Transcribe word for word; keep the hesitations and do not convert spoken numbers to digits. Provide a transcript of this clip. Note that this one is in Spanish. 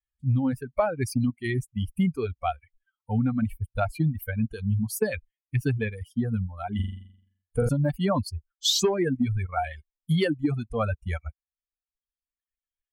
no es el Padre, sino que es distinto del Padre, o una manifestación diferente del mismo ser. Esa es la herejía del modalismo. Entonces, en Nefi once, soy el Dios de Israel y el Dios de toda la tierra.